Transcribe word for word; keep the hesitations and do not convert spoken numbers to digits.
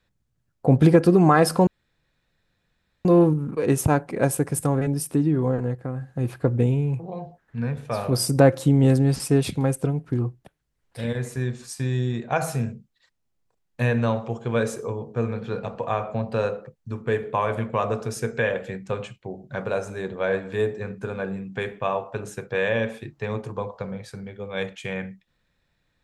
Complica tudo mais quando essa, essa questão vem do exterior, né, cara? Aí fica bem. Pô, nem Se fala. fosse daqui mesmo, ia ser acho que mais tranquilo. É, se, se, assim, é não, porque vai ser, ou, pelo menos a, a conta do PayPal é vinculada ao teu C P F, então, tipo, é brasileiro, vai ver entrando ali no PayPal pelo C P F, tem outro banco também, se eu não me engano, é R T M.